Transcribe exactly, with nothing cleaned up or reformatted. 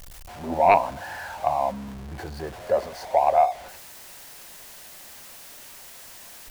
move on um, because it doesn't spot up.